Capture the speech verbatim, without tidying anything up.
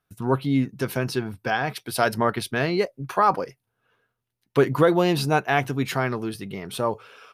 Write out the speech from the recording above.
rookie defensive backs besides Marcus May? Yeah, probably. But Greg Williams is not actively trying to lose the game. So